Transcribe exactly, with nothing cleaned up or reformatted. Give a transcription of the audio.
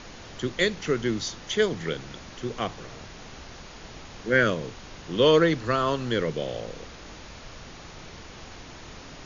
to introduce children to opera. Well, Laurie Brown Mirabal.